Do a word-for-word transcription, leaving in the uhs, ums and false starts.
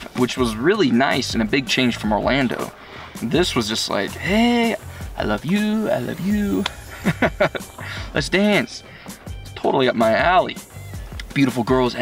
which was really nice and a big change from Orlando. This was just like, hey, I love you, I love you. Let's dance. It's totally up my alley. Beautiful girls